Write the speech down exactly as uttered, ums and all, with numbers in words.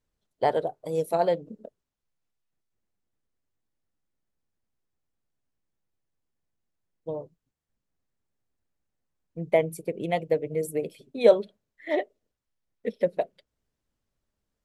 لا لا لا، هي فعلا. واو. انت انت تبقي نجدة بالنسبة لي. يلا. اتفقنا.